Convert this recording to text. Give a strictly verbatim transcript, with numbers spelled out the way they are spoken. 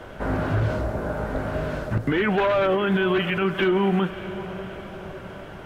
Meanwhile, in the Legion of Doom,